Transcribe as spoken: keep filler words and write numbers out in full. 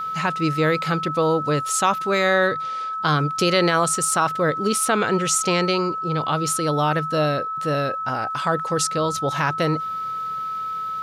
have to be very comfortable with software, um, data analysis software, at least some understanding. You know, obviously a lot of the, the uh, hardcore skills will happen